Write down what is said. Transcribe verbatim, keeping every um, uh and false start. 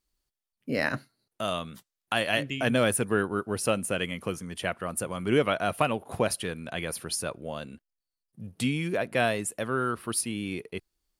Yeah. Um, I I, I know I said we're, we're we're sunsetting and closing the chapter on set one, but we have a, a final question, I guess, for set one. Do you guys ever foresee a